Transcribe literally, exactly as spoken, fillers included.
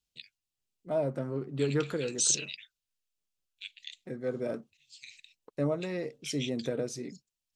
Ah, tampoco, yo, yo creo, yo creo. serio. Es verdad. Démosle siguiente, ahora sí.